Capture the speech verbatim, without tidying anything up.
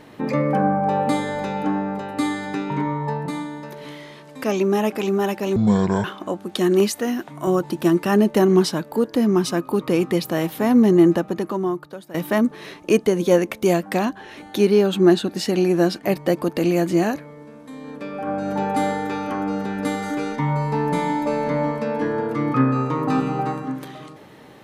Καλημέρα, καλημέρα, καλημέρα. Όπου κι αν είστε, ό,τι κι αν κάνετε, αν μας ακούτε, μας ακούτε είτε στα εφ εμ ενενήντα πέντε κόμμα οκτώ στα εφ εμ, είτε διαδικτυακά, κυρίως μέσω της σελίδας ερτέκο τελεία τζι άρ.